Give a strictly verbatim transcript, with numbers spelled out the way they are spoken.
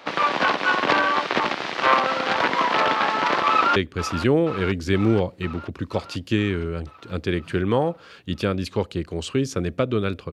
Avec précision, Éric Zemmour est beaucoup plus cortiqué euh, intellectuellement. Il tient un discours qui est construit. Ça n'est pas Donald Trump.